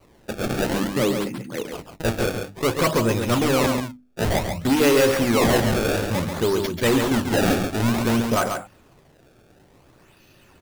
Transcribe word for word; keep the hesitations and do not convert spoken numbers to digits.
So, for a couple of things. Number one, B A S U so it's based in